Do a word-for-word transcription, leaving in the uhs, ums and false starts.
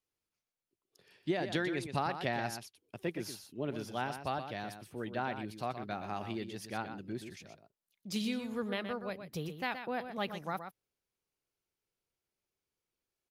Yeah, yeah, during, during his, his podcast, podcast, I think it's one of his last podcasts before he died, he was talking about how he had just gotten the booster shot. Do you remember what date that was? Like rough?